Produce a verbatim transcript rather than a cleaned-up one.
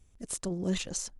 It's delicious.